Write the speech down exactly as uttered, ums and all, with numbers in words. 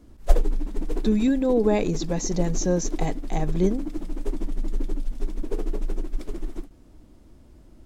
Do you know where is Residences at Evelyn?